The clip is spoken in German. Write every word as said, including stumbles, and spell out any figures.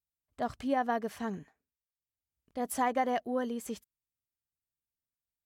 Doch Pia war gefangen. Der Zeiger der Uhr ließ sich